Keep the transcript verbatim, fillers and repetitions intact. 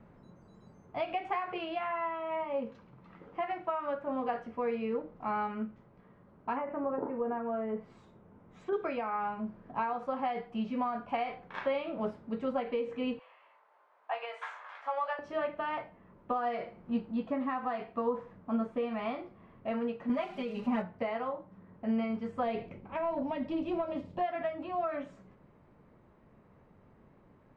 And it gets happy, yay! Having fun with Tomodachi for you. Um, I had Tomodachi when I was super young. I also had Digimon Pet thing, was which was like basically, I guess, Tomodachi like that. But you, you can have like both on the same end. And when you connect it, you can have battle. And then just like, oh, my Digimon is better than yours.